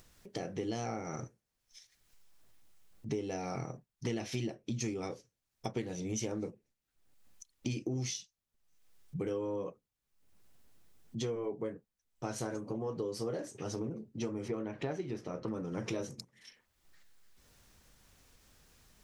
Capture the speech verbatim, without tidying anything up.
mitad de la, de la, de la fila y yo iba apenas iniciando. Y uff, bro, yo, bueno, pasaron como dos horas, más o menos. Yo me fui a una clase y yo estaba tomando una clase.